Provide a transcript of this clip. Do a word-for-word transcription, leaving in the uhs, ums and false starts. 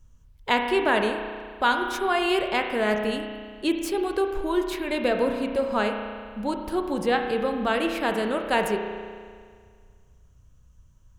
একেবারে পাং ছোয়াইয়ের এক রাতেই ইচ্ছেমতো ফুল ছিঁড়ে ব্যবহৃত হয় বুদ্ধ পূজা এবং বাড়ি সাজানোর কাজে।